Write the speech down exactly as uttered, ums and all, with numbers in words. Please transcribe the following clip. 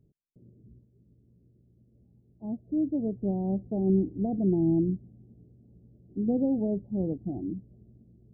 After the withdrawal from Lebanon, little was heard of him.